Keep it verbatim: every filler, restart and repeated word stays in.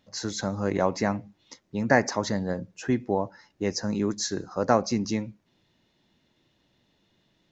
驰骋和姚江。明代朝鲜人崔伯也曾由此河道进京。